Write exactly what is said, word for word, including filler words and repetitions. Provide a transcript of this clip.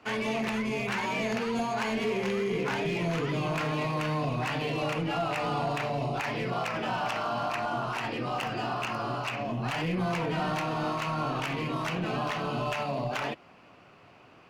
Ali, Ali, Ali Allah, Ali, Ali Maula, Ali Maula, Ali Maula, Ali Maula, Ali Maula, Ali Maula.